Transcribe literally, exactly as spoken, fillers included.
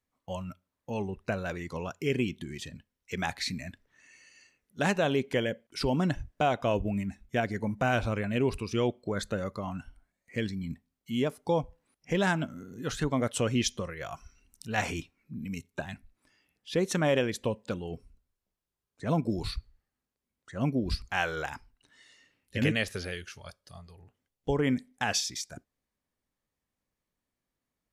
on ollut tällä viikolla erityisen emäksinen. Lähdetään liikkeelle Suomen pääkaupungin jääkiekon pääsarjan edustusjoukkueesta, joka on Helsingin I F K. Heillähän, jos hiukan katsoo historiaa, lähi nimittäin, seitsemän edellistä ottelua, siellä on kuusi. Siellä on kuusi ällää. Ja, ja kenestä se yksi voitto on tullut? Porin Ässistä.